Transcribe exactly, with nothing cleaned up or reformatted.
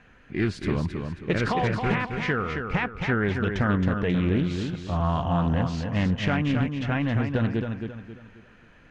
is to them. It's called capture. Capture is the term that they use uh, on this, and China, China has done a good